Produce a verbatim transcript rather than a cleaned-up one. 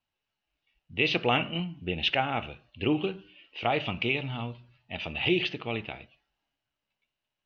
Dizze planken binne skave, drûge, frij fan kearnhout en fan de heechste kwaliteit.